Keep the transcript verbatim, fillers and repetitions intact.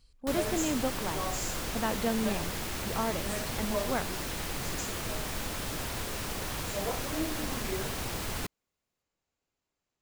What is the new book like about Dong Min, the artist, and his work? So what we're going to do here